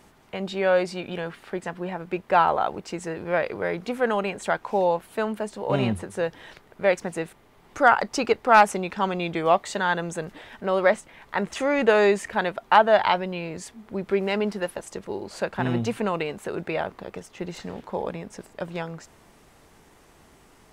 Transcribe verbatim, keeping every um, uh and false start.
N G Os, you, you know, for example, we have a big gala, which is a very, very different audience to our core film festival audience. Mm. It's a very expensive pri ticket price, and you come and you do auction items and, and all the rest. And through those kind of other avenues, we bring them into the festival. So kind mm. of a different audience that would be our, I guess, traditional core audience of, of young